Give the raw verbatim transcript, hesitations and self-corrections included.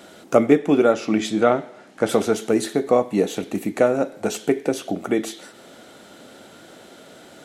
També podrà sol·licitar que se'ls expedisca còpia certificada d'aspectes concrets